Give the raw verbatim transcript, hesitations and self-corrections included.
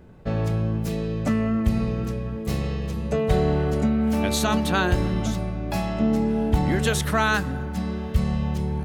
And sometimes you're just crying